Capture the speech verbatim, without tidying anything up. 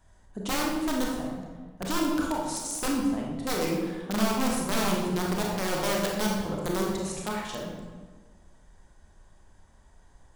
A dream for nothing. A dream costs something, too, and my horse ran from like a velvet mantle of the latest fashion.